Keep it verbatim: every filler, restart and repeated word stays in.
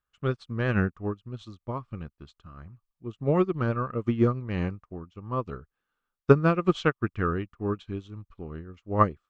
Smith's manner towards Missus Boffin at this time was more the manner of a young man towards a mother than that of a secretary towards his employer's wife.